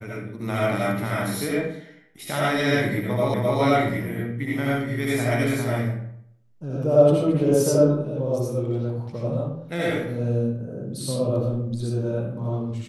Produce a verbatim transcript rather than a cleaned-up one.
bunlardan bir tanesi. İşte anneler günü, baba, babalar günü, bilmem vesaire vesaire. Evet, daha çok küresel bazda böyle kutlanan, Evet. e, sonra bize de malum